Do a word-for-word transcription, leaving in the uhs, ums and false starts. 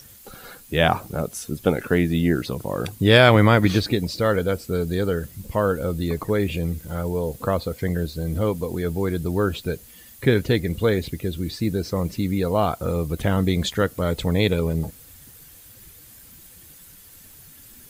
yeah, that's it's been a crazy year so far. Yeah, we might be just getting started. That's the, the other part of the equation. Uh, we'll cross our fingers and hope, but we avoided the worst that could have taken place, because we see this on T V a lot, of a town being struck by a tornado and